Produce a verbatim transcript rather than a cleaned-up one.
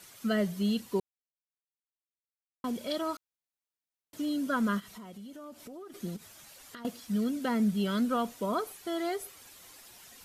وزیر گفت قلعه را خریدیم و مهپری را بردیم. اکنون بندیان را باز فرست